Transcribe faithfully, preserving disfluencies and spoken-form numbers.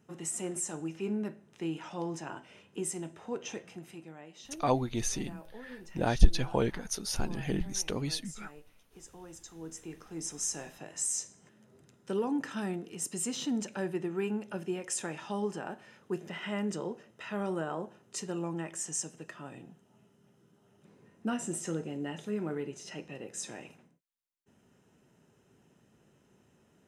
The sensor within the, the holder is in a portrait configuration. Auge gesehen, leitete Holger zu seinen Heldenstorys über. Is always towards the occlusal surface. The long cone is positioned over the ring of the X-ray holder with the handle parallel to the long axis of the cone. Nice and still again, Natalie, and we're ready to take that X-ray.